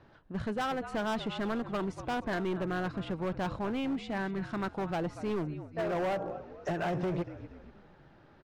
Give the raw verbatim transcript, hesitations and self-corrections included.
וחזר על הצהרה ששמענו כבר מספר פעמים במהלך השבועות האחרונים שהמלחמה קרובה לסיום. And I think